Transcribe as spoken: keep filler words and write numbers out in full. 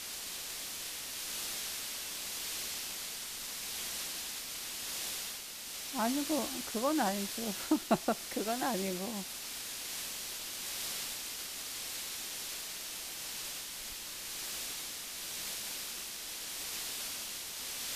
아니고, 그건 아니죠. 그건 아니고.